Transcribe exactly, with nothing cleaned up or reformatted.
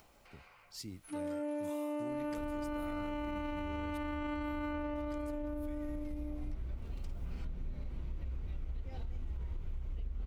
Sí, eh, el público al que está